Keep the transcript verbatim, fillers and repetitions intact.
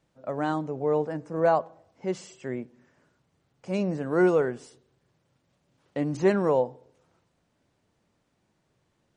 around the world and throughout history. Kings and rulers in general